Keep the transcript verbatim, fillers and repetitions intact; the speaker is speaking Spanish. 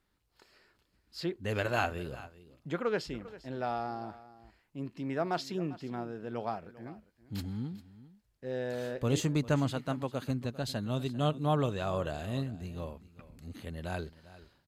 Sí. De verdad, digo. Yo creo que sí, creo que sí. en la intimidad más íntima de, del hogar. ¿eh? Uh-huh. Eh, Por eso invitamos a tan poca gente a casa. No, no, no hablo de ahora, ¿eh? Digo, en general.